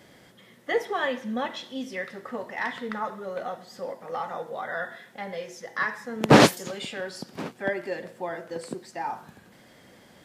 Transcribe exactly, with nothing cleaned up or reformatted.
This one is much easier to cook, actually not really absorb a lot of water, and it's excellent, delicious, very good for the soup style.